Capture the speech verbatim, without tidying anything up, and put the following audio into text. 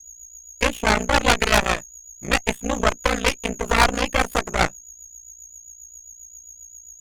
ਇਹ ਸ਼ਾਨਦਾਰ ਲੱਗ ਰਿਹਾ ਹੈ। ਮੈਂ ਇਸ ਨੂੰ ਵਰਤਣ ਲਈ ਇੰਤਜ਼ਾਰ ਨਹੀਂ ਕਰ ਸਕਦਾ।